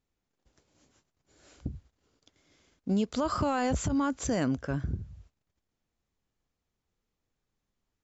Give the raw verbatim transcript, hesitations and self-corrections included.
неплохая самооценка